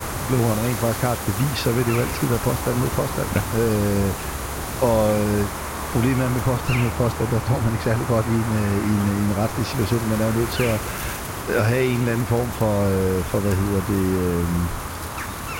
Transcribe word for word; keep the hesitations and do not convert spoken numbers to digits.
Blåhånd rent faktisk har et bevis, så vil det jo altid være påstand mod påstand. Ja. Øh, og problemet er med påstand mod påstand, der får man ikke særlig godt i en, i en, i en retslig situation. Man er jo nødt til at, at have en eller anden form for, øh, for hvad hedder det, øh,